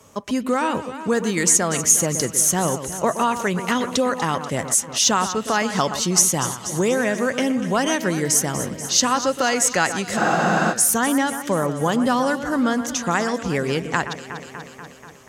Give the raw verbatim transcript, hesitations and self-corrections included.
help you grow. Whether you're selling scented soap or offering outdoor outfits, Shopify helps you sell. Wherever and whatever you're selling, Shopify's got you covered. Sign up for a one dollar per month trial period at